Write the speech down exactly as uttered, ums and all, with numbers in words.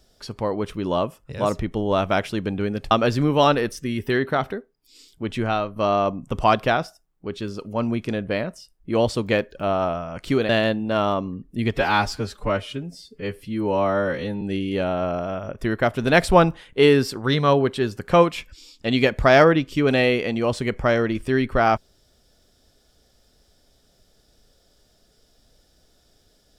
support, which we love. Yes. A lot of people have actually been doing the t- um as you move on, it's the Theory Crafter, which you have um the podcast, which is one week in advance. You also get uh Q and A, and um you get to ask us questions if you are in the uh Theory Crafter. The next one is Remo, which is the coach, and you get priority Q and A, and you also get priority Theory Craft.